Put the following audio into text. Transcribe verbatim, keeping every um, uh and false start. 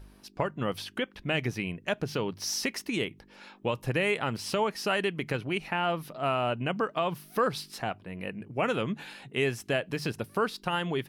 partner of Script Magazine, episode sixty-eight. Well, today I'm so excited because we have a number of firsts happening, and one of them is that this is the first time we've